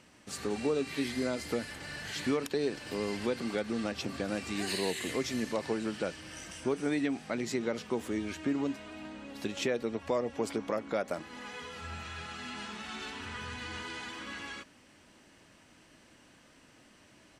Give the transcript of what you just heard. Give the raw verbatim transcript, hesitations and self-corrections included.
года, две тысячи двенадцатого, четвертый в этом году на чемпионате Европы. Очень неплохой результат. Вот мы видим, Алексей Горшков и Игорь Шпильман встречают эту пару после проката.